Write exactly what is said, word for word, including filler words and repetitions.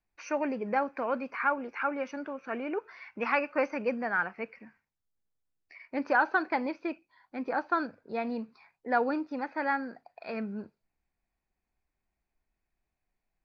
شغلك ده وتقعدي تحاولي تحاولي عشان توصلي له، دي حاجة كويسة جدا على فكرة. انتي اصلا كان نفسك، انتي اصلا يعني لو انتي مثلا